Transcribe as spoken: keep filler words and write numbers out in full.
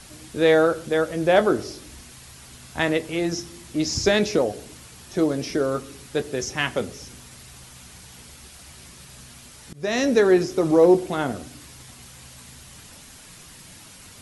their, their endeavors. And it is essential to ensure that this happens. Then there is the road planner.